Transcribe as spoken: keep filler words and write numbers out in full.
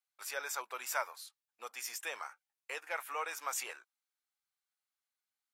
Comerciales autorizados. Notisistema. Edgar Flores Maciel.